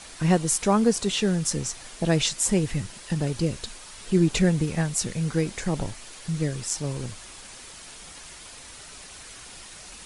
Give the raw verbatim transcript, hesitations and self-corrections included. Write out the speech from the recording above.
I had the strongest assurances that I should save him, and I did. He returned the answer in great trouble, and very slowly.